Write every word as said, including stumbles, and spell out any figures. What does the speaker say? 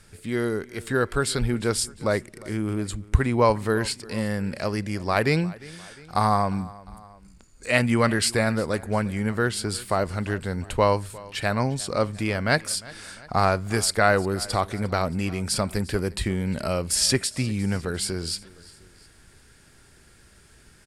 If you're if you're a person who just like who is pretty well versed in L E D lighting, um, and you understand that like one universe is five hundred twelve channels of D M X, uh, this guy was talking about needing something to the tune of sixty universes